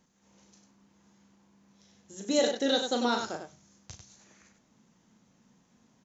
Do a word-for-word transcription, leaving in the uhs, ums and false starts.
сбер ты росомаха